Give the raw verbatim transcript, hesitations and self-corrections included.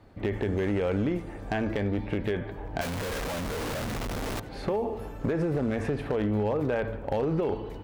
detected very early and can be treated at that point of time. So this is a message for you all that although